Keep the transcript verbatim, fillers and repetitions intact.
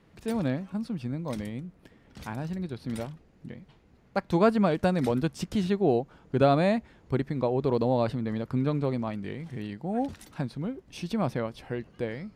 그 때문에 한숨 쉬는 거는 안 하시는 게 좋습니다. 네. 딱 두 가지만 일단은 먼저 지키시고 그 다음에 브리핑과 오더로 넘어가시면 됩니다. 긍정적인 마인드. 그리고 한숨을 쉬지 마세요. 절대.